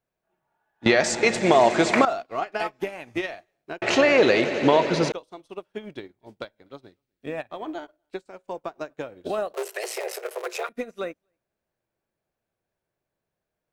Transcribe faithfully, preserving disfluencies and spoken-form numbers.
Yes, it's Marcus Merck, right? Now, again. Yeah. Now, clearly, Marcus has got some sort of hoodoo on Beckham, doesn't he? Yeah. I wonder just how far back that goes. Well, this incident from a Champions League.